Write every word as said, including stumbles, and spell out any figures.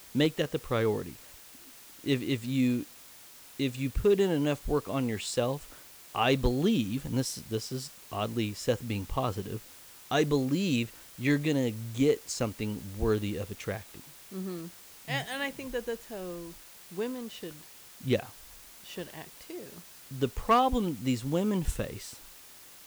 Make that the priority. If if you if you put in enough work on yourself, I believe, and this this is oddly Seth being positive, I believe you're gonna get something worthy of attracting. Mm-hmm. And, and I think that that's how women should yeah should act too. The problem these women face